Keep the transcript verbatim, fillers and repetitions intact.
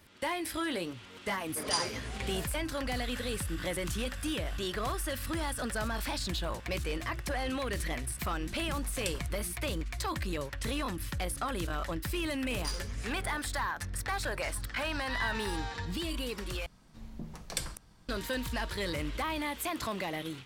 Dein Frühling, dein Style. Die Zentrum Galerie Dresden präsentiert dir die große Frühjahrs- und Sommer-Fashion-Show mit den aktuellen Modetrends von P und C, The Sting, Tokyo, Triumph, S. Oliver und vielen mehr. Mit am Start Special Guest Payman Amin. Wir geben dir am fünften April in deiner Zentrum Galerie.